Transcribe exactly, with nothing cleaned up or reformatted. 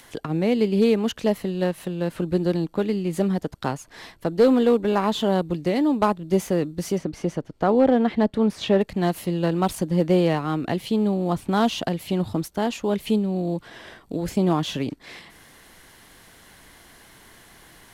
في الاعمال اللي هي مشكله في في في البلدان الكل اللي لازمها تتقاس. فبداو من الاول بالعشرة بلدان ومن بعد بدا بسياسه بسياسه تتطور. نحن تونس شاركنا في المرصد هذايا عام ألفين واثناش ألفين وخمسطاش وألفين واثنين وعشرين.